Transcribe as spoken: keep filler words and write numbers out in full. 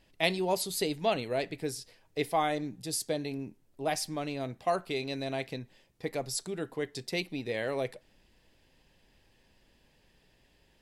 And you also save money, right? Because if I'm just spending less money on parking and then I can pick up a scooter quick to take me there, like